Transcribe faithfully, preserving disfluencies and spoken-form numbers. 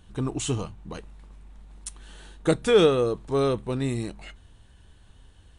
kena usaha. Baik. Kata apa, apa ni